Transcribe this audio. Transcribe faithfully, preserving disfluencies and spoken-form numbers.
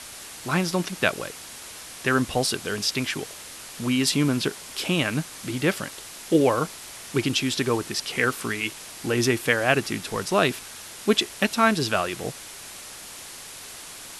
Lions don't think that way. They're impulsive. They're instinctual. We as humans are, can be different. Or we can choose to go with this carefree, laissez-faire attitude towards life, which at times is valuable.